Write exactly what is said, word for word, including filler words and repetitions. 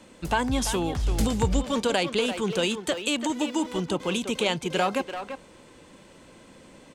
Campagna su w w w punto rai play punto it e w w w punto politiche antidroga